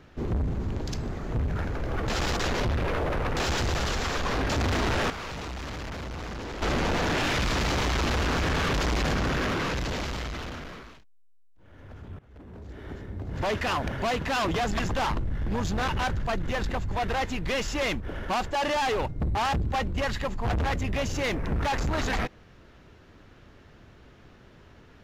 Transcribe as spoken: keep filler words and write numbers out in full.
Байкал, Байкал, я звезда. Нужна артподдержка в квадрате Г семь. Повторяю, артподдержка в квадрате Г семь. Как слышишь?